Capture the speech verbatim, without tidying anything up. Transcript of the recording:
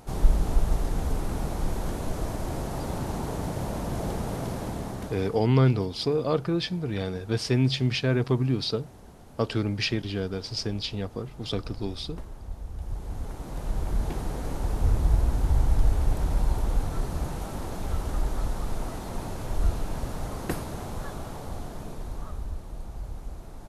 E, online de olsa arkadaşındır yani. Ve senin için bir şeyler yapabiliyorsa, atıyorum bir şey rica edersin, senin için yapar, uzakta da olsa.